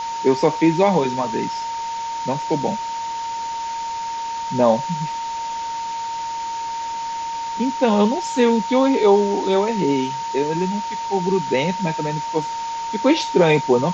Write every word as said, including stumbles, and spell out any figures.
Eu só fiz o arroz uma vez. Não ficou bom. Não. Então, eu não sei o que eu, eu, eu errei. Ele não ficou grudento, mas também não ficou... Ficou estranho, pô. Não